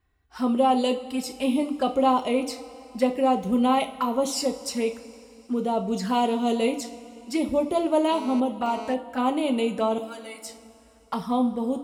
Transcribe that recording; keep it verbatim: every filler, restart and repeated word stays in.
हमरा लग किछु एहन कपड़ा अछि जकरा धुनाइ आवश्यक छैक मुदा बुझा रहल अछि जे होटलवला हमर बातक काने नहि दऽ रहल अछि आ हम बहुत